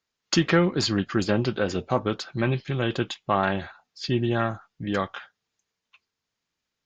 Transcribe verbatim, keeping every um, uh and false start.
Tycho is represented as a puppet manipulated by Celia Vioque.